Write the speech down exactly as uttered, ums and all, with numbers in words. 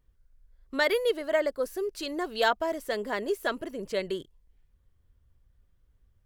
మరిన్ని వివరాల కోసం చిన్న వ్యాపార సంఘాన్ని సంప్రదించండి.